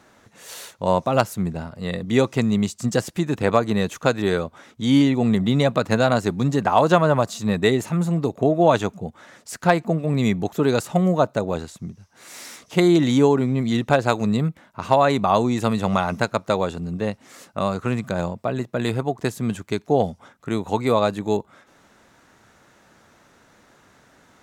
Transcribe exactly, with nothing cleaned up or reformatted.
어, 빨랐습니다. 예, 미어캣 님이 진짜 스피드 대박이네요. 축하드려요. 이일공 님, 리니 아빠 대단하세요. 문제 나오자마자 맞히시네. 내일 삼승도 고고 하셨고, 스카이공공 님이 목소리가 성우 같다고 하셨습니다. 케이 일이오육 님, 일팔사구 님, 하와이 마우이 섬이 정말 안타깝다고 하셨는데, 어, 그러니까요. 빨리빨리 회복됐으면 좋겠고, 그리고 거기 와가지고,